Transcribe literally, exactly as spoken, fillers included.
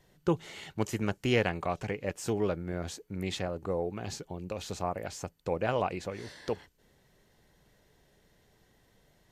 Mutta sitten mä tiedän, Katri, että sulle myös Michelle Gomez on tuossa sarjassa todella iso juttu.